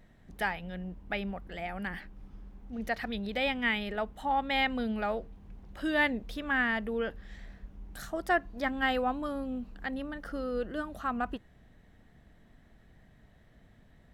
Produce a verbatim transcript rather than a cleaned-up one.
จ่ายเงินไปหมดแล้วนะมึงจะทำอย่างนี้ได้ยังไงแล้วพ่อแม่มึงแล้วเพื่อนที่มาดูเขาจะยังไงวะมึงอันนี้มันคือเรื่องความรับผิด